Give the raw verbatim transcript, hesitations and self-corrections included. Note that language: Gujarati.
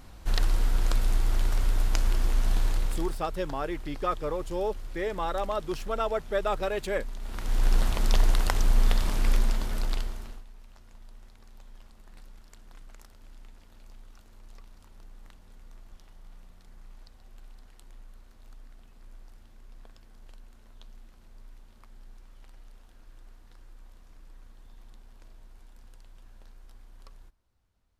સુર સાથે મારી ટીકા કરો છો તે મારામાં દુશ્મનાવટ પેદા કરે છે.